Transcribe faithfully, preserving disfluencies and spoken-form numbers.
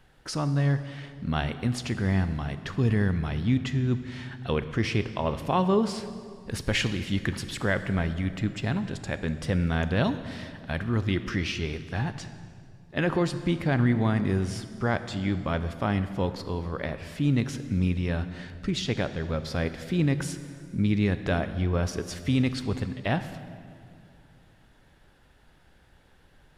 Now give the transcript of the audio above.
on there, my Instagram, my Twitter, my YouTube. I would appreciate all the follows, especially if you could subscribe to my YouTube channel. Just type in Tim Nidell. I'd really appreciate that. And of course, Be Kind Rewind is brought to you by the fine folks over at Phoenix Media. Please check out their website, phoenix media dot U S. It's Phoenix with an F.